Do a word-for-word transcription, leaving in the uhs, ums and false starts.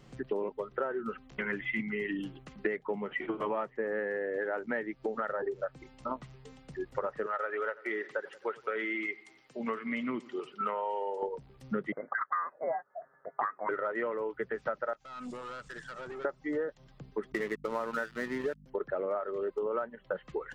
de todo lo contrario, nos ponían el símil de como si uno va a hacer al médico una radiografía, ¿no? Por hacer una radiografía y estar expuesto ahí unos minutos, no, no tiene el radiólogo que te está tratando de hacer esa radiografía, pues tiene que tomar unas medidas porque a lo largo de todo el año está expuesto.